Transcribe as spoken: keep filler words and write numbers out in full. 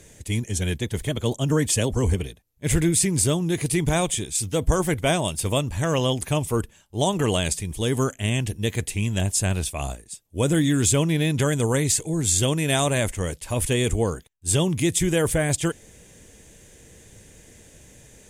Nicotine is an addictive chemical. Underage sale prohibited. Introducing Zone Nicotine Pouches, the perfect balance of unparalleled comfort, longer-lasting flavor, and nicotine that satisfies. Whether you're zoning in during the race or zoning out after a tough day at work, Zone gets you there faster.